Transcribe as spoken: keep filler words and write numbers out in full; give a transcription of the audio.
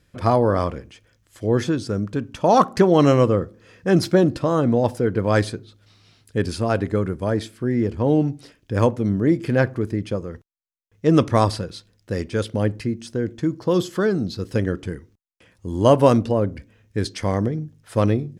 Power outage forces them to talk to one another and spend time off their devices. They decide to go device-free at home to help them reconnect with each other. In the process, they just might teach their two close friends a thing or two. Love Unplugged is charming, funny,